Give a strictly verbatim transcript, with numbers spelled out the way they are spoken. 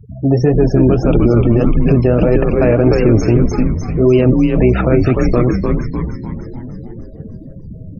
This is a simple circuit to generate currents using O M three five six one.